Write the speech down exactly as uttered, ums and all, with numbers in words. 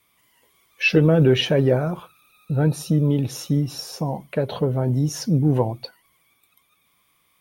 Chemin de Chaillard, vingt-six mille six cent quatre-vingt-dix Bouvante